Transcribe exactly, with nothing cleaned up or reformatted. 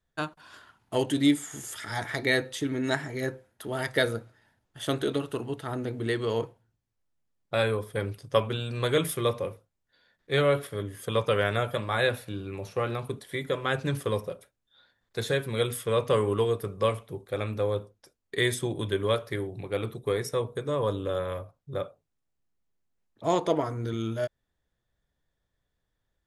او تضيف ح- حاجات تشيل منها حاجات وهكذا، عشان تقدر تربطها عندك بالاي بي اي. ايوه فهمت. طب المجال فلاتر، ايه رايك في الفلاتر؟ يعني انا كان معايا في المشروع اللي انا كنت فيه كان معايا اتنين فلاتر. انت شايف مجال الفلاتر ولغة الدارت والكلام دوت ايه سوقه دلوقتي ومجالاته كويسة وكده ولا لا؟ اه طبعا.